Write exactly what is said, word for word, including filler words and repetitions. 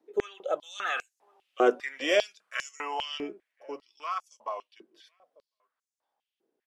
pulled a boner, but in the end everyone could laugh about it.